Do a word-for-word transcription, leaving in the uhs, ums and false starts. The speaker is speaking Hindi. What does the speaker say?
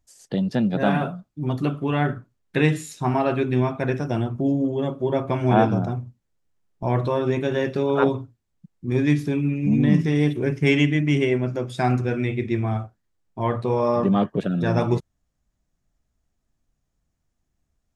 टेंशन खत्म। यार मतलब पूरा स्ट्रेस हमारा जो दिमाग का रहता था ना, पूरा पूरा कम हो हाँ जाता हाँ। था। और तो और देखा जाए तो अब। म्यूजिक सुनने हम्म। से एक थेरेपी भी, भी है, मतलब शांत करने की दिमाग। और तो और दिमाग को शांत ज्यादा करने की।